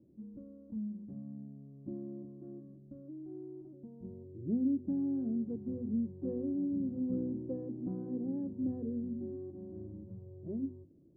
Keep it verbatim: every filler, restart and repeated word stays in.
Many times I didn't say the words that might have mattered, and